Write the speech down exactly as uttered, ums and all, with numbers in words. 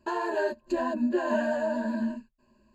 Da da da da.